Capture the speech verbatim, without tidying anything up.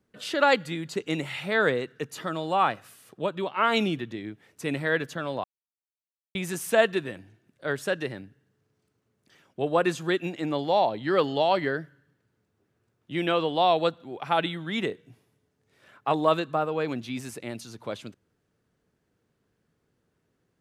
What should I do to inherit eternal life? What do I need to do to inherit eternal life? Jesus said to them, or said to him, well, what is written in the law? You're a lawyer. You know the law. What? How do you read it? I love it, by the way, when Jesus answers a question with